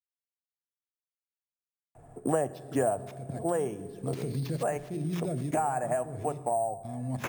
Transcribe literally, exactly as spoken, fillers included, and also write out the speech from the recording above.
Let's just, please, let's gotta have football.